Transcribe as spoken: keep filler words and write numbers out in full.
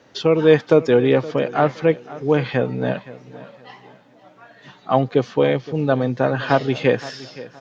El sucesor de esta teoría fue Alfred Wegener, aunque fue fundamental Harry Hess.